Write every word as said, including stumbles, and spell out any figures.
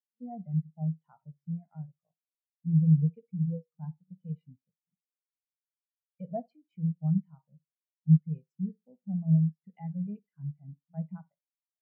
identifies topics in your article using Wikipedia's classification system. It lets you choose one topic and creates useful permalinks to aggregate content by topic.